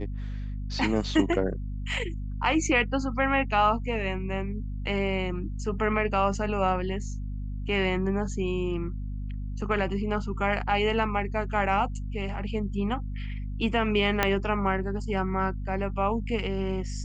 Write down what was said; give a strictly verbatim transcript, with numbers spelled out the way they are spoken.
sin azúcar. Hay ciertos supermercados que venden, eh, supermercados saludables, que venden así chocolate sin azúcar. Hay de la marca Carat, que es argentino, y también hay otra marca que se llama Calapau, que es